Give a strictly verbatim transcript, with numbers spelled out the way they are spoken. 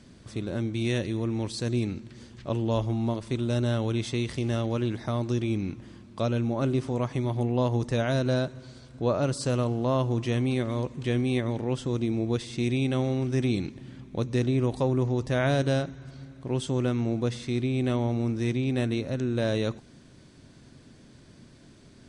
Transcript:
في الأنبياء والمرسلين. اللهم اغفر لنا ولشيخنا وللحاضرين. قال المؤلف رحمه الله تعالى: وأرسل الله جميع, جميع الرسل مبشرين ومنذرين. والدليل قوله تعالى: رسلا مبشرين ومنذرين لئلا يكون